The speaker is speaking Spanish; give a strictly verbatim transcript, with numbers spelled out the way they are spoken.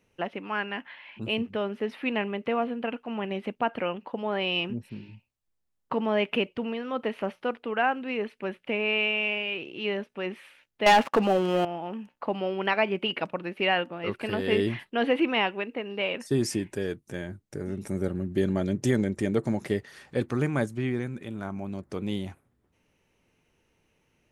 la semana. Ujú, Entonces, finalmente vas a entrar como en ese patrón como de ujú. como de que tú mismo te estás torturando y después te y después te das como como una galletica por decir algo. Es que Ok. no sé, no sé si me hago entender. Sí, sí, te, te, te debo entender muy bien, mano. Entiendo, entiendo como que el problema es vivir en, en la monotonía.